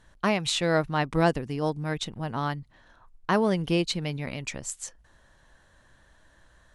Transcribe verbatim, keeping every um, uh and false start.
"I am sure of my brother," the old merchant went on. "I will engage him in your interests."